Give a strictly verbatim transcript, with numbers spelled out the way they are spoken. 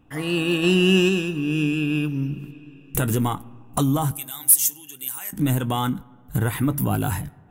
तर्जमा, अल्लाह के नाम से शुरू जो निहायत मेहरबान रहमत वाला है।